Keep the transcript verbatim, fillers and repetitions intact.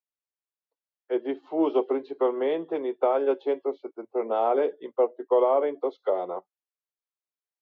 È diffuso principalmente in Italia centro-settentrionale, in particolare in Toscana.